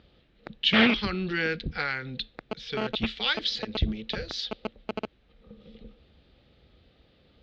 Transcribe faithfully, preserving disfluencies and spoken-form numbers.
two hundred thirty-five centimeters.